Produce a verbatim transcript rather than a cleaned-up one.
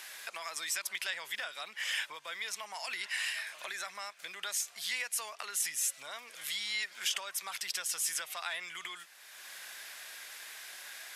noch, also ich setze mich gleich auch wieder ran, aber bei mir ist nochmal Olli. Olli, sag mal, wenn du das hier jetzt so alles siehst, ne, wie stolz macht dich das, dass dieser Verein Ludo